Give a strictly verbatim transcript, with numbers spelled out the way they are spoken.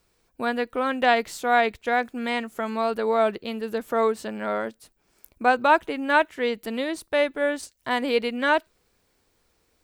when the Klondike strike dragged men from all the world into the frozen north. But Buck did not read the newspapers, and he did not